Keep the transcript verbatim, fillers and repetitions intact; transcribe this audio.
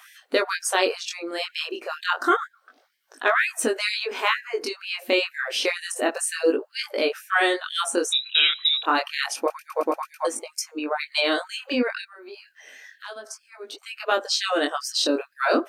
Their website is dreamland baby co dot com. All right, so there you have it. Do me a favor, share this episode with a friend. Also, podcast where you're listening to me right now. Leave me a review. I'd love to hear what you think about the show, and it helps the show to grow.